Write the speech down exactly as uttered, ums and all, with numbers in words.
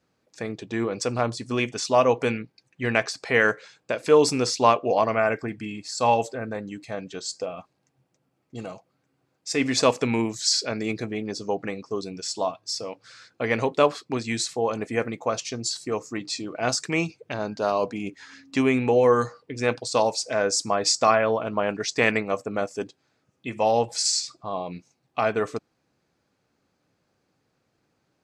thing to do. And sometimes if you leave the slot open, your next pair that fills in the slot will automatically be solved, and then you can just, uh, you know, save yourself the moves and the inconvenience of opening and closing the slot. So again, hope that was useful, and if you have any questions, feel free to ask me, and I'll be doing more example solves as my style and my understanding of the method evolves, um, either for